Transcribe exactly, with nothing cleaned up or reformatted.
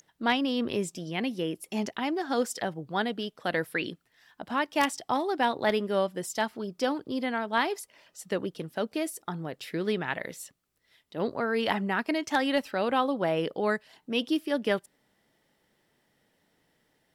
My name is Deanna Yates, and I'm the host of Wanna Be Clutter-Free, a podcast all about letting go of the stuff we don't need in our lives so that we can focus on what truly matters. Don't worry, I'm not going to tell you to throw it all away or make you feel guilty.